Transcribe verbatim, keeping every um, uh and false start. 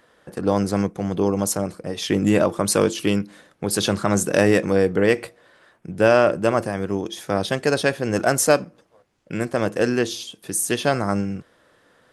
اللي هو نظام البومودورو، مثلا عشرين دقيقة أو خمسة وعشرين، وسيشن خمس دقايق بريك. ده ده ما تعملوش. فعشان كده شايف إن الأنسب إن أنت ما تقلش في السيشن عن